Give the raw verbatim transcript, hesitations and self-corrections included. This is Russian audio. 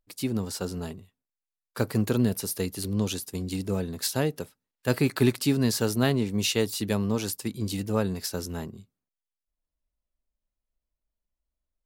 коллективного сознания. Как интернет состоит из множества индивидуальных сайтов, так и коллективное сознание вмещает в себя множество индивидуальных сознаний.